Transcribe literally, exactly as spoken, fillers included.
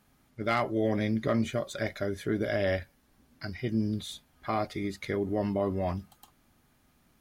Without warning, gunshots echo through the air, and Hidden's party is killed one by one.